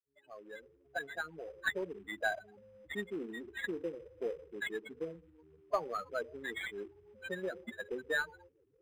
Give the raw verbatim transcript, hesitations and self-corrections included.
草原和沙漠丘陵地带，居住于树洞或土穴之中。傍晚外出觅食，天亮才归家。